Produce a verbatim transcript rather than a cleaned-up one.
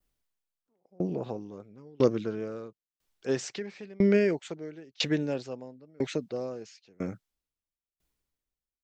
Allah Allah, ne olabilir ya? Eski bir film mi yoksa böyle iki binler zamanında mı yoksa daha eski mi?